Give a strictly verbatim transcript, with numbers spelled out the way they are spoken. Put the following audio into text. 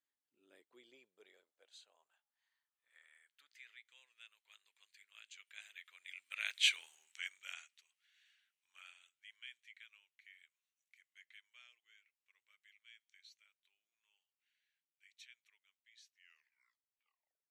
l'equilibrio in persona. Eh, tutti ricordano quando continuò a giocare con il braccio vendato, ma dimenticano che, che Beckenbauer probabilmente è stato uno dei centrocampisti